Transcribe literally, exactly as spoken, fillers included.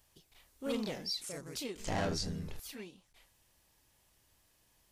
Windows Server two thousand three.